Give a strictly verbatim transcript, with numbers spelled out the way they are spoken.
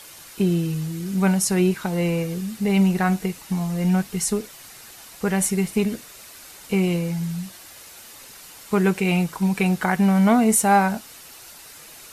Y bueno, soy hija de, de emigrantes como del norte-sur, por así decirlo. Eh, por lo que como que encarno, ¿no? Esa,